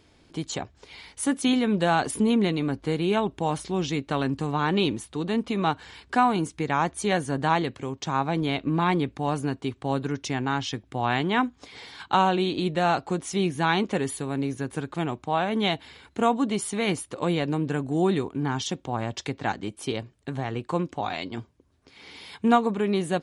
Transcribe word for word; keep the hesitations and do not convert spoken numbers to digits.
sa ciljem da snimljeni materijal posluži talentovanijim studentima kao inspiracija za dalje proučavanje manje poznatih područja našeg pojenja, ali i da kod svih zainteresovanih za crkveno pojenje probudi svest o jednom dragulju naše pojačke tradicije, velikom pojenju. Mnogobrojni